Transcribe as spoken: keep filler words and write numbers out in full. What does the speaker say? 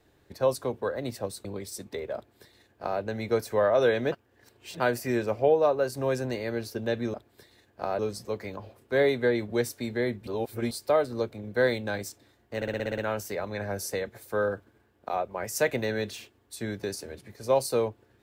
telescope or any telescope wasted data. Uh, then we go to our other image. Obviously, there's a whole lot less noise in the image. The nebula uh, is looking very, very wispy, very blue. The stars are looking very nice. And, and, and honestly, I'm going to have to say I prefer uh, my second image to this image, because also